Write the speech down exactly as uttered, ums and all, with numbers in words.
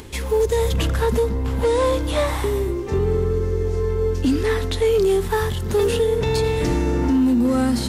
Łódeczka dopłynie, inaczej nie warto żyć. Mgła